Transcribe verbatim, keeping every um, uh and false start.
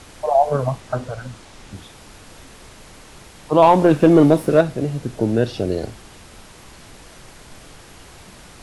طول عمر مصر حتى الآن. طول عمر الفيلم المصري رايح في ناحية الكوميرشال يعني.